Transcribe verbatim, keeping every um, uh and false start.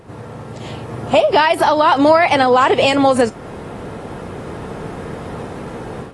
Hey guys, a lot more and a lot of animals as